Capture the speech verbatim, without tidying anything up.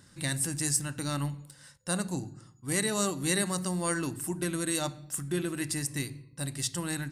cancel చేసినట్టుగాను, తనకు వేరే వేరే మతం వాళ్ళు ఫుడ్ డెలివరీ ఫుడ్ డెలివరీ చేస్తే తనకి ఇష్టం లేనట్టు